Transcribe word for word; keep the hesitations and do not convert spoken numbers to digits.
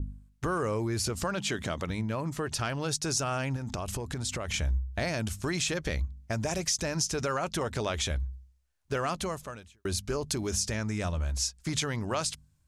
Burrow is a furniture company known for timeless design and thoughtful construction, and free shipping, and that extends to their outdoor collection. Their outdoor furniture is built to withstand the elements, featuring rust